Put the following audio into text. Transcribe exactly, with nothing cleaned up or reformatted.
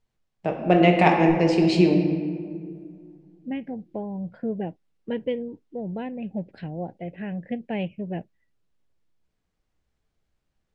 แบบบรรยากาศมันจะชิลแม่กำปองคือแบบมันเป็นหมู่บ้านในหุบเขาอ่ะแต่ทางขึ้นไปคือแบบ